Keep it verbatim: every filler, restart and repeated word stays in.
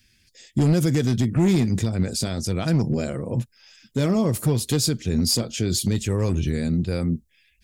You'll never get a degree in climate science that I'm aware of. There are, of course, disciplines such as meteorology and um,